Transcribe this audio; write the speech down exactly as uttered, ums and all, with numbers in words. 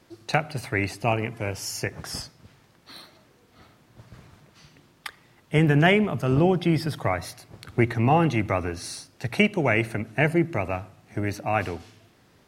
chapter three, starting at verse six. In the name of the Lord Jesus Christ, we command you, brothers, to keep away from every brother who is idle,